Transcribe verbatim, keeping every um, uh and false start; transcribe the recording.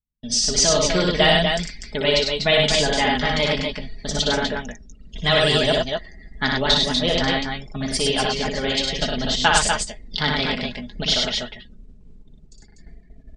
So we saw we cooled it down, the rate very much slowed down, time taken was much longer. Now we're heating it up, and watching this in real time, and we'll see obviously that the rate is becoming much faster, time taken much shorter.